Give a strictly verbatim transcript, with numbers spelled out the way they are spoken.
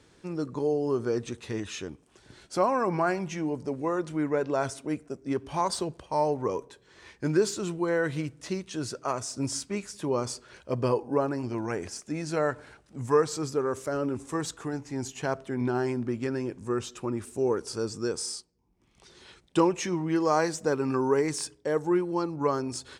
The goal of education. So I'll remind you of the words we read last week that the Apostle Paul wrote. And this is where he teaches us and speaks to us about running the race. These are verses that are found in First Corinthians chapter nine, beginning at verse twenty-four. It says this: "Don't you realize that in a race everyone runs